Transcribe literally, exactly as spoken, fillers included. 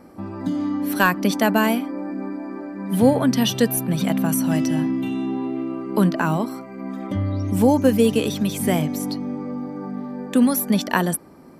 Frag dich dabei, wo unterstützt mich etwas heute? Und auch, wo bewege ich mich selbst? Du musst nicht alles